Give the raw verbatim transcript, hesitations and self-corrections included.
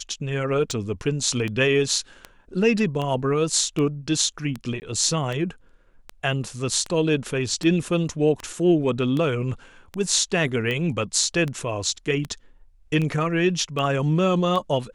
nearer to the princely dais, Lady Barbara stood discreetly aside, and the stolid-faced infant walked forward alone, with staggering but steadfast gait, encouraged by a murmur of